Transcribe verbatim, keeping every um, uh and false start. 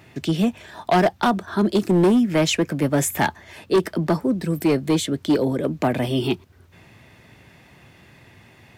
चुकी है और अब हम एक नई वैश्विक व्यवस्था, एक बहुध्रुवीय विश्व की ओर बढ़ रहे हैं।